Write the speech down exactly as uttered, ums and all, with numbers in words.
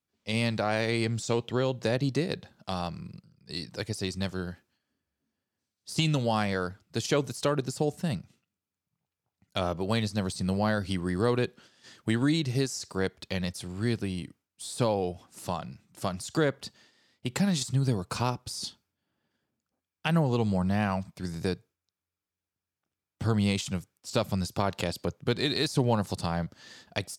And I am so thrilled that he did. Um, like I say, he's never seen The Wire, the show that started this whole thing. Uh, but Wayne has never seen The Wire. He rewrote it. We read his script, and it's really so fun. Fun script. He kind of just knew there were cops. I know a little more now through the permeation of stuff on this podcast, but but it, it's a wonderful time. I